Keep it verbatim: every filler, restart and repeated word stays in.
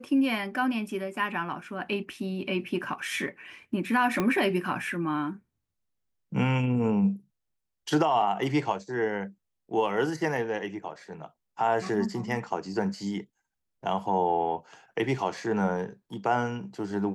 听见高年级的家长老说 A P A P 考试，你知道什么是 A P 考试吗？嗯，知道啊，A P 考试，我儿子现在就在 A P 考试呢，他是今天考计算机，然后 A P 考试呢，一般就是